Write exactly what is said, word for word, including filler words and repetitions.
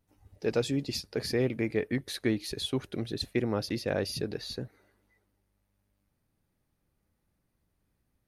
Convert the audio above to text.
Teda süüdistatakse eelkõige ükskõikses suhtumises firma siseasjadesse.